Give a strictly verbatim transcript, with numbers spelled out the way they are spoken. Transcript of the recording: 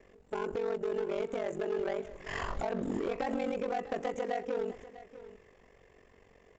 वहाँ पे वो दोनों गए थे, हस्बैंड एंड वाइफ, और एक आध महीने के बाद पता चला कि